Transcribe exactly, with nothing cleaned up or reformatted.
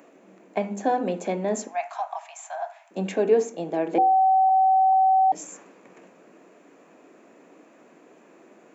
Enter Maintenance Record Officer, introduced in the latest.